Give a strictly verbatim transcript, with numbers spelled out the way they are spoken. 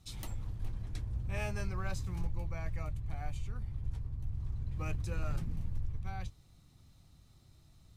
And then the rest of them will go back out to pasture. But uh, the pasture